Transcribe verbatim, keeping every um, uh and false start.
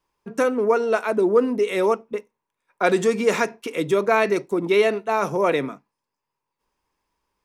tan walla aɗa wondi e woɓɓe aɗa jogi hakke e jogade ko jeyanɗa hoorema.